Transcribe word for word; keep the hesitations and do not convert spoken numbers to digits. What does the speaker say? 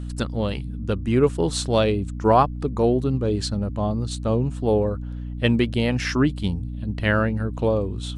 Instantly, the beautiful slave dropped the golden basin upon the stone floor and began shrieking and tearing her clothes.